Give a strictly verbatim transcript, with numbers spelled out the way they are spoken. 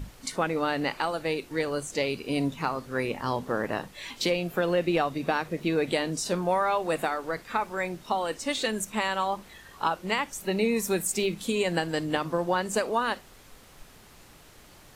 twenty-one, Elevate Real Estate in Calgary, Alberta. Jane, for Libby, I'll be back with you again tomorrow with our Recovering Politicians panel. Up next, the news with Steve Key, and then the number ones at one.